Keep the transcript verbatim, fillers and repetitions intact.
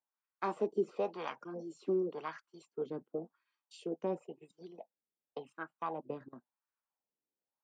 Insatisfait de la condition de l'artiste au Japon, Shota s'exile et s'installe à Berlin.